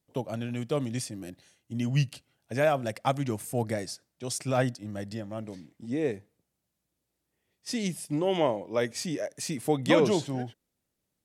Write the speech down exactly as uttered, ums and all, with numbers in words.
talk, and then they'll tell me, listen, man, in a week, I just have like average of four guys just slide in my D M randomly. Yeah. See, it's normal. Like, see, see for girls. No joke, too.